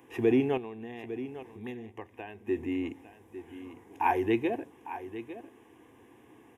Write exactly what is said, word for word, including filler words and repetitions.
Severino non è Severino meno importante di Heidegger, Heidegger